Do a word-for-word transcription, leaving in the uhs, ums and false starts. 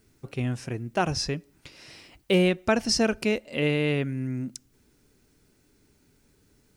que enfrentarse, eh, parece ser que eh,